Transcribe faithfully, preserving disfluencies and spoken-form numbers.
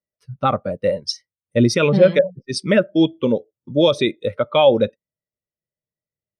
tarpeet ensin. Eli siellä on selkeästi mm. siis meiltä puuttunut vuosi, ehkä kaudet